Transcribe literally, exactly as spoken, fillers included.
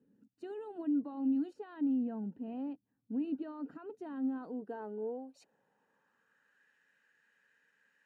จูรุมุนปองมิวชานียองเพงุยเปียวคำจางาอูกางู